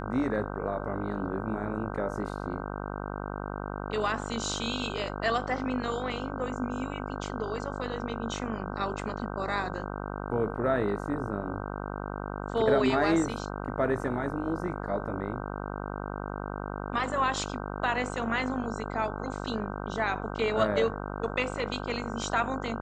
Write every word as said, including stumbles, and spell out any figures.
direto lá pra minha noiva, mas ela não quer assistir. Eu assisti, ela terminou em dois mil e vinte e dois ou foi dois mil e vinte e um, a última temporada? Foi por aí, esses anos. Foi, que eu mais, assisti. Que parecia mais um musical também. Mas eu acho que pareceu mais um musical pro fim, já, porque eu, é. eu, eu percebi que eles estavam tentando